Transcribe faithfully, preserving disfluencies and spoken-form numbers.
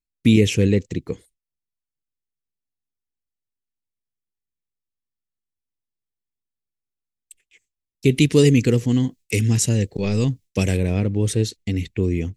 piezoeléctrico. ¿Qué tipo de micrófono es más adecuado para grabar voces en estudio?